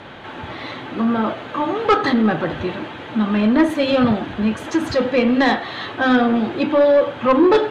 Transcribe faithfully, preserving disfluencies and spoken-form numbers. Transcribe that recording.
ரொம்ப தனிமைப்படுத்திடும். நம்ம என்ன செய்யணும், நெக்ஸ்ட் ஸ்டெப் என்ன, இப்போ ரொம்ப